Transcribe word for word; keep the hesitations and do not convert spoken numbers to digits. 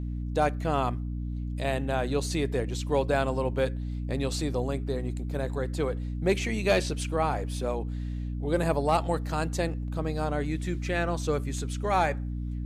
dot com, and uh, you'll see it there. Just scroll down a little bit, and you'll see the link there, and you can connect right to it. Make sure you guys subscribe. So we're going to have a lot more content coming on our YouTube channel, so if you subscribe,